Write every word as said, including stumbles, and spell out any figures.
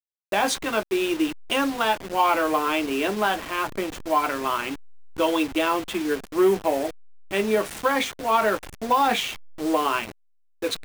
That's going to be the inlet water line, the inlet half-inch water line going down to your through hole, and your freshwater flush line that's